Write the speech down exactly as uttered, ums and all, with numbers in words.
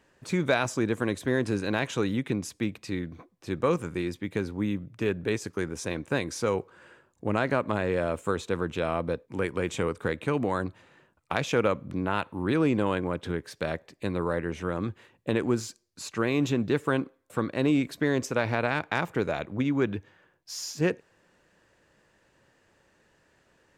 Two vastly different experiences, and actually you can speak to to both of these because we did basically the same thing. So when I got my uh, first ever job at Late Late Show with Craig Kilborn, I showed up not really knowing what to expect in the writer's room, and it was strange and different from any experience that I had a- after that. We would sit